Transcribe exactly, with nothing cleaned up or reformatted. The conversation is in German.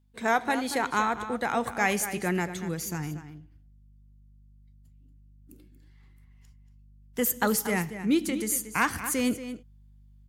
körperlicher Art oder auch geistiger Natur sein. Das aus der Mitte des achtzehnten